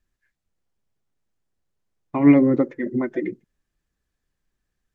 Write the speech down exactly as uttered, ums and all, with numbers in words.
हम लोग में तो थे मत ही नहीं।